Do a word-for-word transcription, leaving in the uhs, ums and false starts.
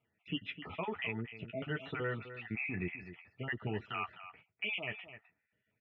teach coding to underserved communities. Very cool stuff. And